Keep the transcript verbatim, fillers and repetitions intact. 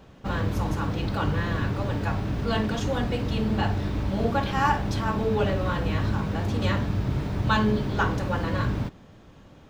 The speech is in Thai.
ประมาณ สองสาม อาทิตย์ก่อนหน้าก็เหมือนกับเพื่อนก็ชวนไปกินแบบหมูกระทะชาบูอะไรประมาณนี้ค่ะแล้วทีเนี้ยมันหลังจากวันนั้นอะ